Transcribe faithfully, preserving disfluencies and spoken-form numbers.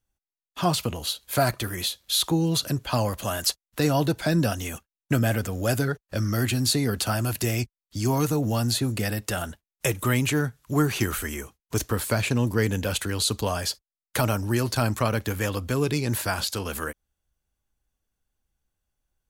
Hospitals, factories, schools, and power plants, they all depend on you. No matter the weather, emergency, or time of day, you're the ones who get it done. At Grainger, we're here for you with professional-grade industrial supplies. Count on real-time product availability and fast delivery.